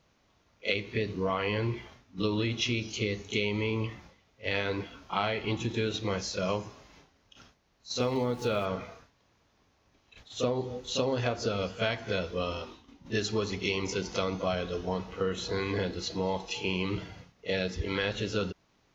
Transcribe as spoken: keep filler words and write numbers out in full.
eight bit Ryan, Luigi Kid Gaming, and I introduce myself. Someone, uh, so, someone has the fact that uh, this was a game that's done by the one person and a small team, and it matches up